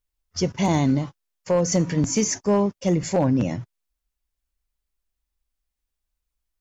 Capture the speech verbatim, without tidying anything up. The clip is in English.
Japan for San Francisco, California.